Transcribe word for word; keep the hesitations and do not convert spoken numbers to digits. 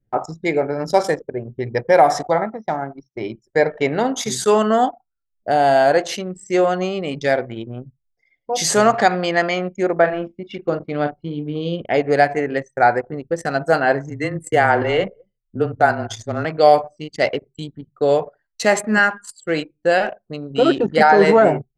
No, ti spiego, non so se è Springfield, però sicuramente siamo negli States perché non ci sono eh, recinzioni nei giardini. Ci Ok. sono camminamenti urbanistici continuativi ai due lati delle strade, quindi questa è una zona residenziale, lontano non ci sono negozi, cioè è tipico. Chestnut Street, Dove quindi c'è scritto Viale Uguè? di